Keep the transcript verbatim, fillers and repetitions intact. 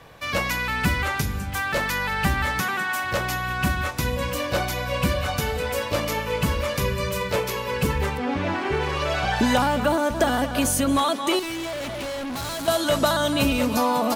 लगाता किस्मती के मारल बानी हो,